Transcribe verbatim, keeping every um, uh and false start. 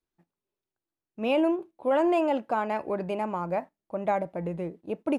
மேலும் குழந்தைங்களுக்கான ஒரு தினமாக கொண்டாடப்படுது. எப்படி